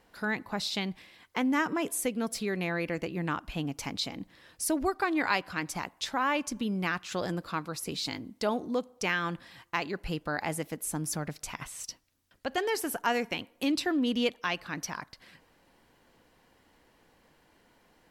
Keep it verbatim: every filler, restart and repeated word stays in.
current question, and that might signal to your narrator that you're not paying attention. So work on your eye contact. Try to be natural in the conversation. Don't look down at your paper as if it's some sort of test. But then there's this other thing, intermediate eye contact.